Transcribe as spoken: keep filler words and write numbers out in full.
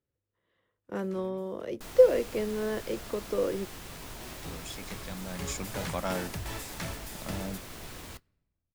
あの、言ってはいけないことを言っ तो সেক্ষেত্রে আমরা আসলে করার